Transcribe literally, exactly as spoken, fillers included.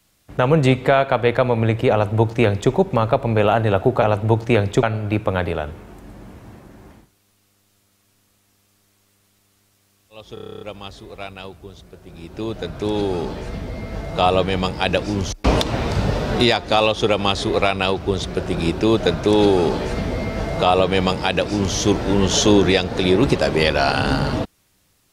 Namun jika K P K memiliki alat bukti yang cukup, maka pembelaan dilakukan alat bukti yang cukup di pengadilan. Kalau sudah masuk ranah hukum seperti itu, tentu kalau memang ada unsur, ya kalau sudah masuk ranah hukum seperti itu, tentu kalau memang ada unsur-unsur yang keliru kita bela.